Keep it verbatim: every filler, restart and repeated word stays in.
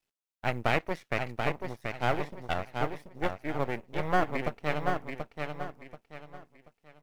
Ein weites Spektrum musikalischen Ausdrucks wird über den immer wiederkehrenden, wiederkehrenden, wiederkehrenden, wiederkehrenden